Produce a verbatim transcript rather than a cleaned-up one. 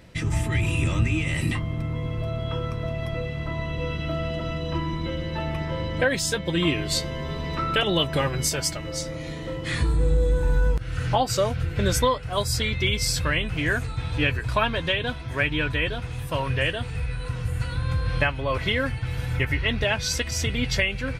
Free on the end. Very simple to use. Gotta love Garmin systems. Also, in this little L C D screen here, you have your climate data, radio data, phone data. Down below here, you have your in-dash six C D changer,